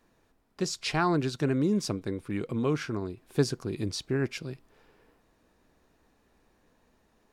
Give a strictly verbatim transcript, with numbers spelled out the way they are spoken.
This challenge is going to mean something for you emotionally, physically, and spiritually.